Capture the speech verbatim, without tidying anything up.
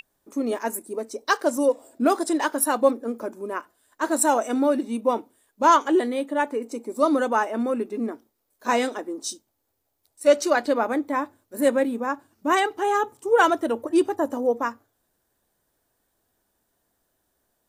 tuniyar arziki bace. Aka zo lokacin da aka sa bom ɗin Kaduna, aka sa wa 'yan maulidi bom, bawan Allah ne ya kira ta yace ki zo mu raba 'yan maulidin nan kayan abinci. Sai cewa ta babanta ba zai bari ba, bayan fa ya tura mata da kuɗi fa ta taho fa.